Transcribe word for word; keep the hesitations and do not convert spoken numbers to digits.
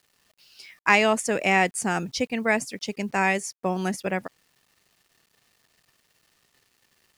I also add some chicken breast or chicken thighs, boneless, whatever.